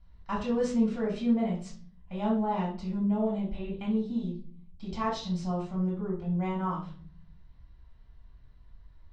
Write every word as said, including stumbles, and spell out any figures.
After listening for a few minutes, a young lad, to whom no one had paid any heed, detached himself from the group and ran off.